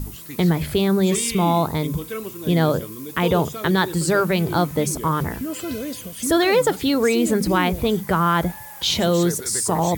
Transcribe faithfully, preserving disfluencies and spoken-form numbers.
and my family is small, and, you know, I don't, I'm not deserving of this honor. So there is a few reasons why I think God chose Saul